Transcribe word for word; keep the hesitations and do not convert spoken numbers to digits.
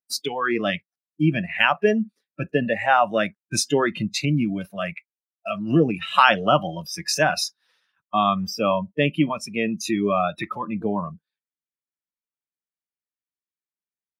story like even happen, but then to have like the story continue with like a really high level of success. Um, so thank you once again to uh, to Courtney Gorham.